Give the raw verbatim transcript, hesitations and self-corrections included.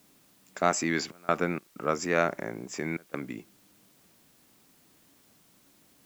Kasi Viswanathan, Razia, and Sinnathamby.